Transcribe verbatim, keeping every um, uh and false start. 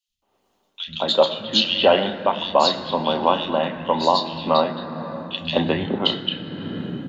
I got two giant dust bites on my right leg from last night, and they hurt.